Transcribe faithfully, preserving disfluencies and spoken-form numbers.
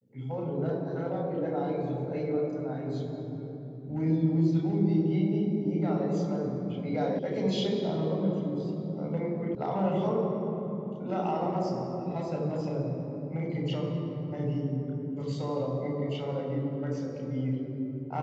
الحر ده ان انا بعمل اللي انا عايزه في اي وقت انا عايزه، وال... والزبون بيجي لي بيجي على اسم انا، مش بيجي على، لكن الشركه انا ضامن فلوسي، انا ضامن كل العمل الحر. لا، على حسب على حسب مثلا، ممكن شهر اجي بخساره، ممكن شهر اجيب مكسب كبير.